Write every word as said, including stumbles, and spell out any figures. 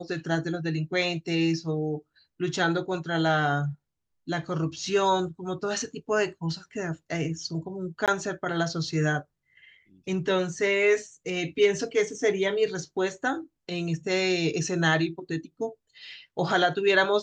detrás de los delincuentes o luchando contra la, la corrupción, como todo ese tipo de cosas que eh, son como un cáncer para la sociedad. Entonces, eh, pienso que esa sería mi respuesta en este escenario hipotético. Ojalá tuviéramos